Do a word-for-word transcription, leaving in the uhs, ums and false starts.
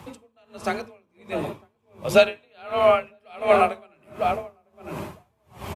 సంగతి ఒకసారి ఆడవాళ్ళు ఆడవాళ్ళు అడగమనండి ఇప్పుడు ఆడవాళ్ళు అడగమనండి